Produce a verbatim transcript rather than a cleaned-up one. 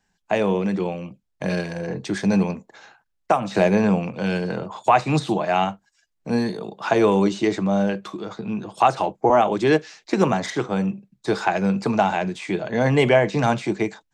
还有那种呃，就是那种荡起来的那种呃滑行索呀，嗯，还有一些什么土嗯滑草坡啊，我觉得这个蛮适合这孩子这么大孩子去的，然后那边儿经常去可以看。